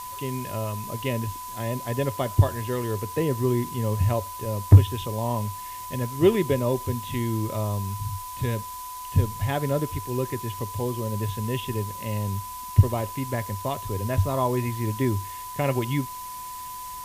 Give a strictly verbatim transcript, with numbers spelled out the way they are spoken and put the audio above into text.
Um, again, this, I identified partners earlier, but they have really, you know, helped uh, push this along, and have really been open to um, to to having other people look at this proposal and this initiative and provide feedback and thought to it. And that's not always easy to do. Kind of what you